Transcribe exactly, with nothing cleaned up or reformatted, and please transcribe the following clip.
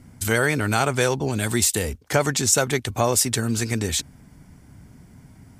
Variant are not available in every state. Coverage is subject to policy terms and conditions.